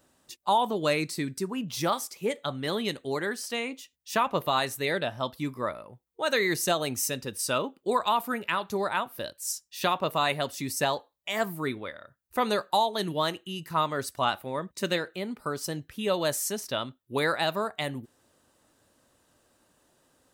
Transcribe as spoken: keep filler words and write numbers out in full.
all the way to did we just hit a million orders stage? Shopify's there to help you grow. Whether you're selling scented soap or offering outdoor outfits, Shopify helps you sell everywhere. From their all-in-one e-commerce platform to their in-person P O S system, wherever and